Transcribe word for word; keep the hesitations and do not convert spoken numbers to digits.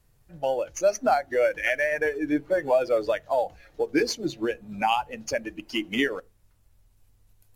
bullets. That's not good. And, and the thing was, I was like, oh, well, this was written not intended to keep me around.